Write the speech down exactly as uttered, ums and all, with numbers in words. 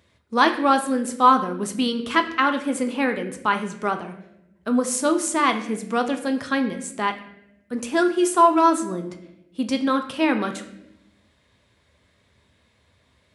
Like Rosalind's father was being kept out of his inheritance by his brother, and was so sad at his brother's unkindness that, until he saw Rosalind, he did not care much.